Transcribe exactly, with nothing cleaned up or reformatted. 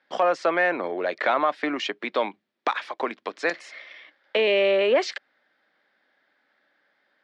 יכול לסמן, או אולי כמה אפילו, שפתאום פאף, הכל התפוצץ? יש